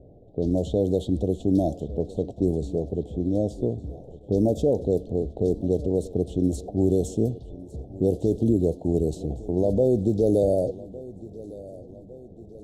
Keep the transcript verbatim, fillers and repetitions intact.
kai nuo šešiasdešimt trečių metų toks aktyvus jau krepšinys esu, tai mačiau, kaip, kaip Lietuvos krepšinis kūrėsi ir kaip lyga kūrėsi. Labai didelė